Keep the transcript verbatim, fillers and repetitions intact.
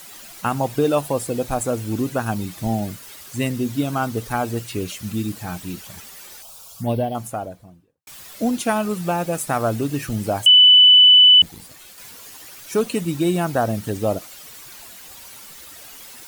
اما بلافاصله پس از ورود به همیلتون زندگی من به طرز چشمگیری تغییر کرد. مادرم سرطان گرفت. اون چند روز بعد از تولد شانزده سالگی شوک دیگه‌ای هم در انتظارم.